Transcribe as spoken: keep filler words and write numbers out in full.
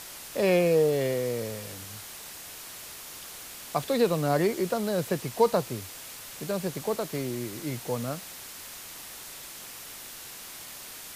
Ε, αυτό για τον Άρη ήταν θετικότατη, ήταν θετικότατη η εικόνα.